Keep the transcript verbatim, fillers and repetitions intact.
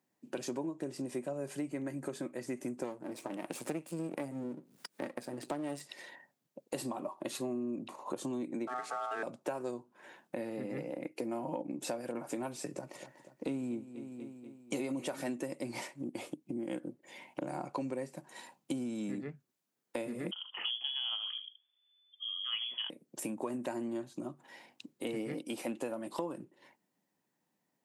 Pero supongo que el significado de friki en México es, es distinto en España. Eso, friki en, en España es, es malo, es un, es un adaptado eh, uh-huh. que no sabe relacionarse y tal. Y, y, y había mucha gente en, en, el, en la cumbre esta y uh-huh. Eh, uh-huh. cincuenta años, ¿no? Eh, uh-huh. Y gente también joven.